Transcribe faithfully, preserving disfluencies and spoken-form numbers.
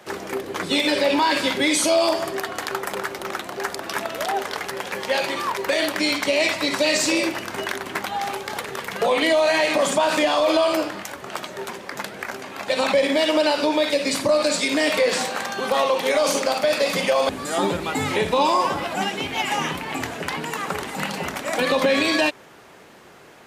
Γίνεται μάχη πίσω για την πέμπτη και έκτη θέση. Πολύ ωραία η προσπάθεια όλων και θα περιμένουμε να δούμε και τις πρώτες γυναίκες που θα ολοκληρώσουν τα πέντε χιλιόμετρα. Εδώ με το πενήντα